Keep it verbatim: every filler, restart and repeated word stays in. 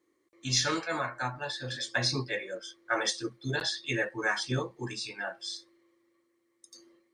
Hi són remarcables els espais interiors, amb estructures i decoració originals.